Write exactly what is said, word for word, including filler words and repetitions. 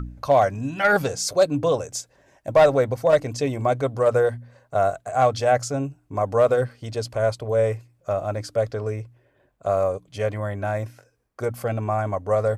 car, nervous, sweating bullets. And by the way, before I continue, my good brother, uh, Al Jackson, my brother, he just passed away uh, unexpectedly, uh, January ninth. Good friend of mine, my brother.